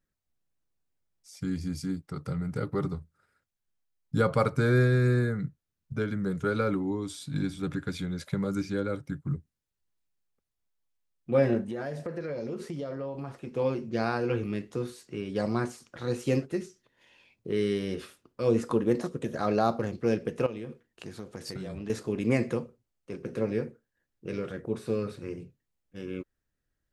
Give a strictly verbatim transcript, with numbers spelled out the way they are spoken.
Sí, sí, sí, totalmente de acuerdo. Y aparte de- del invento de la luz y de sus aplicaciones, ¿qué más decía el artículo? Bueno, ya después de la luz, sí, ya habló más que todo ya de los inventos eh, ya más recientes eh, o descubrimientos, porque hablaba, por ejemplo, del petróleo, que eso pues Sí, sería un descubrimiento del petróleo, de los recursos eh,